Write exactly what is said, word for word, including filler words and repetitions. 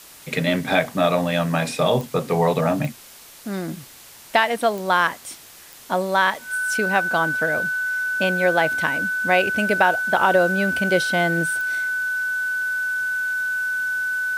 make an impact not only on myself, but the world around me. Hmm. That is a lot, a lot to have gone through in your lifetime, right? Think about the autoimmune conditions,